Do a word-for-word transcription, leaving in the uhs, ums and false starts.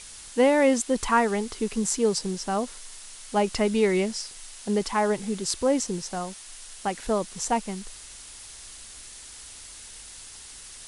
There is the tyrant who conceals himself, like Tiberius, and the tyrant who displays himself, like Philip the Second.